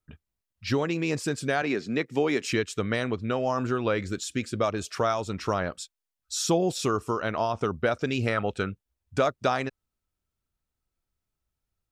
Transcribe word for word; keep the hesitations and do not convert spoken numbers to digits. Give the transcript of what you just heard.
Joining me in Cincinnati is Nick Vujicic, the man with no arms or legs that speaks about his trials and triumphs. Soul surfer and author Bethany Hamilton, Duck Dynasty.